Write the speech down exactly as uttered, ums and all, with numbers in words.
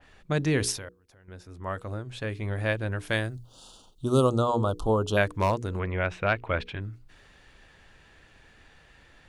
"My dear sir," returned Missus Markleham, shaking her head and her fan, "you little know my poor Jack Maldon when you ask that question."